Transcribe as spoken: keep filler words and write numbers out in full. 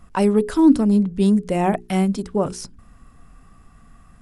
I recount on it being there, and it was.